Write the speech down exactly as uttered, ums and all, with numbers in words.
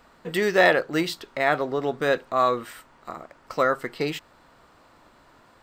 do that, at least add a little bit of uh, clarification.